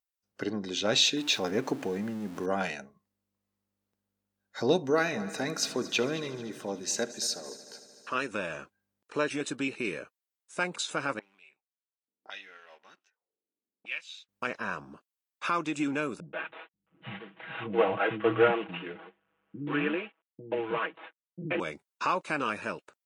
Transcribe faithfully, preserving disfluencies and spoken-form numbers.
принадлежащее человеку по имени Brian. Hello, Brian. Thanks for joining me for this episode. Hi there. Pleasure to be here. Thanks for having me. Are you a robot? Yes, I am. How did you know that? Well, I programmed you. Really? All right. Anyway, how can I help?